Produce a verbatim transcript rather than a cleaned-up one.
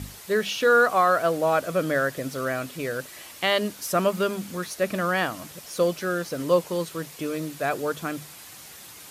There sure are a lot of Americans around here, and some of them were sticking around. Soldiers and locals were doing that wartime